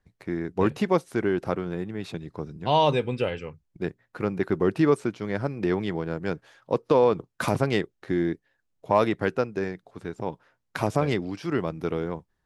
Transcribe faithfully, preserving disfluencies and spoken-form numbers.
그 네. 멀티버스를 다루는 애니메이션이 있거든요. 아, 네, 뭔지 알죠. 네. 그런데 그 멀티버스 중에 한 내용이 뭐냐면 어떤 가상의 그 과학이 발달된 곳에서 가상의 네. 우주를 만들어요.